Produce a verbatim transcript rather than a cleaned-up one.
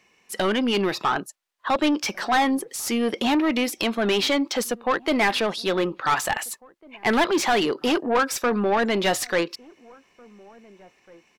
own immune response, helping to cleanse, soothe, and reduce inflammation to support the natural healing process. And let me tell you, it works for more than just scraped